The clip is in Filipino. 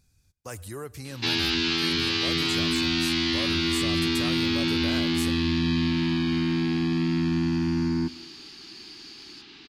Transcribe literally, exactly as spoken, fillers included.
Like European linen, premium luggage options, buttery soft Italian leather bags, and